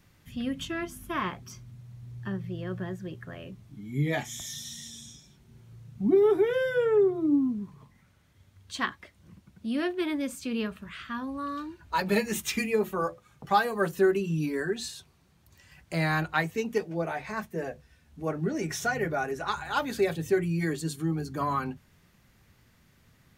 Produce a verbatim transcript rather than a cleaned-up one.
future set of V O Buzz Weekly. Yes! Woohoo! Chuck, you have been in this studio for how long? I've been in the studio for probably over thirty years. And I think that what I have to, what I'm really excited about is, I, obviously after thirty years, this room has gone